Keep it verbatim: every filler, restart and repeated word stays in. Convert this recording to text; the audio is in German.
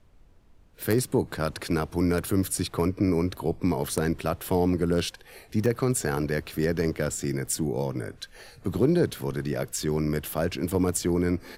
Facebook hat knapp hundertfünfzig Konten und Gruppen auf seinen Plattformen gelöscht, die der Konzern der Querdenker-Szene zuordnet. Begründet wurde die Aktion mit Falschinformationen